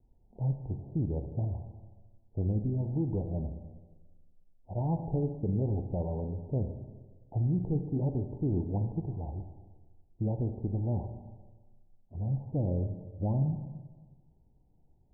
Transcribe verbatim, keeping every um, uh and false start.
Like to see that fellow. There may be a rubra in it. But I'll take the middle fellow in the face, and you take the other two, one to the right, the other to the left. And I say, one,